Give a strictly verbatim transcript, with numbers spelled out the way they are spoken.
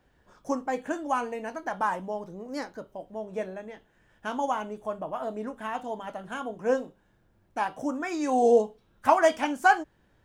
คุณไปครึ่งวันเลยนะตั้งแต่บ่ายโมงถึงเนี่ยเกือบหกโมงเย็นแล้วเนี่ยฮะเมื่อวานมีคนบอกว่าเออมีลูกค้าโทรมาตอนห้าโมงครึ่งแต่คุณไม่อยู่เขาเลยแคนเซิล